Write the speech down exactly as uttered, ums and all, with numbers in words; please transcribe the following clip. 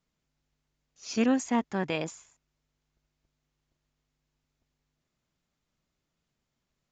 城里です。